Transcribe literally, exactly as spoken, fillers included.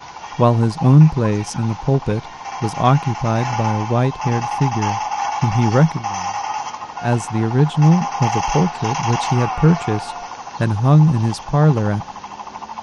while his own place in the pulpit was occupied by a white-haired figure whom he recognized as the original of a portrait which he had purchased and hung in his parlor at